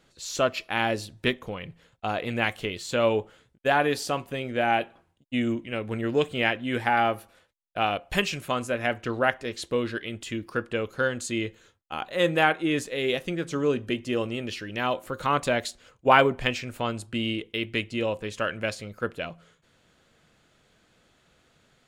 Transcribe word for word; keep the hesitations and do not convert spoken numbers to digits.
such as Bitcoin uh, in that case. So that is something that you, you know, when you're looking at, you have uh, pension funds that have direct exposure into cryptocurrency. Uh, and that is a, I think that's a really big deal in the industry. Now, for context, why would pension funds be a big deal if they start investing in crypto?